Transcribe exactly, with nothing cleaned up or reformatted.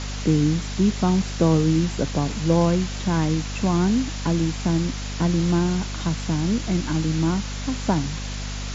days, we found stories about Loy Chai Chuan, Alisan, Alima Hassan and Alima Hassan.